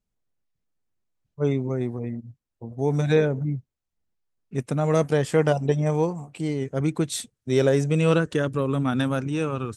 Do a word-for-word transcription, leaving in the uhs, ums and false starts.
वही वही वही। वो मेरे अभी इतना बड़ा प्रेशर डाल रही है वो कि अभी कुछ रियलाइज भी नहीं हो रहा क्या प्रॉब्लम आने वाली है, और